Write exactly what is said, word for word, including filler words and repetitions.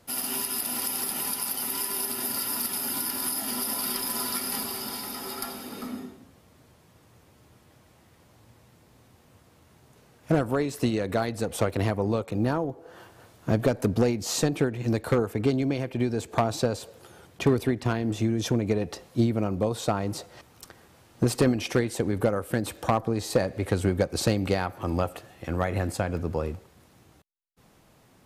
And I've raised the uh, guides up so I can have a look, and now I've got the blade centered in the kerf. Again, you may have to do this process two or three times. You just want to get it even on both sides. This demonstrates that we've got our fence properly set because we've got the same gap on left and right hand side of the blade.